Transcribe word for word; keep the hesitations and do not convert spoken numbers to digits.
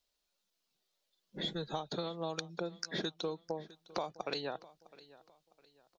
施塔特劳林根是德国巴伐利亚